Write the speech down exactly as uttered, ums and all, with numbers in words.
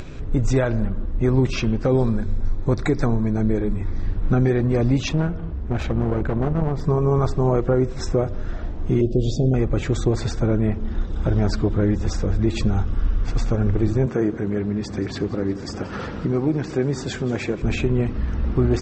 идеальным и лучшим, эталонным. Вот к этому мы намерены. Намерен я лично, наша новая команда, у нас новое правительство. И то же самое я почувствовал со стороны армянского правительства, лично со стороны президента и премьер-министра и всего правительства. И мы будем стремиться, чтобы наши отношения вывести